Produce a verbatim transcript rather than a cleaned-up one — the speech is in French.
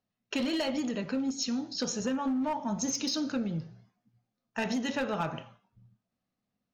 Quel est l'avis de la commission sur ces amendements en discussion commune ? Avis défavorable.